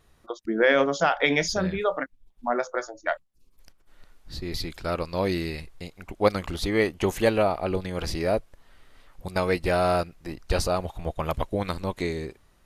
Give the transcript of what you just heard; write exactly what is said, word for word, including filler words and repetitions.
los videos, o sea, en ese sí. sentido, prefiero más las presenciales. Sí, sí, claro, ¿no? Y, y, bueno, inclusive yo fui a la, a la universidad una vez ya, ya estábamos como con las vacunas, ¿no? Que